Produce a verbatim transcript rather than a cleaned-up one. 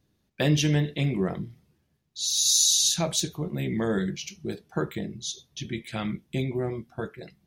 Benjamin Ingram subsequently merged with Perkins to become Ingram Perkins.